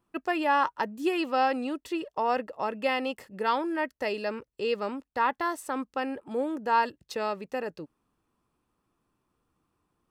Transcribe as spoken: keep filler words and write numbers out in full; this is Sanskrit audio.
कृपया अद्यैव न्यूट्रिओर्ग् आर्गानिक् ग्रौण्ड्नट् तैलम् एवं टाटा सम्पन् मूङ्ग् दाल् च वितरतु।